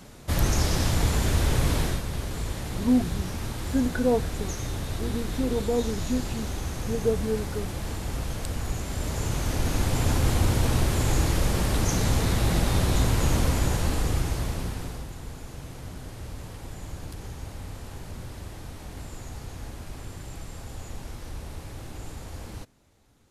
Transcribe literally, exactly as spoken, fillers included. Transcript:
Drugi, syn krawca, do dziesięcioro małych dzieci biega wielka.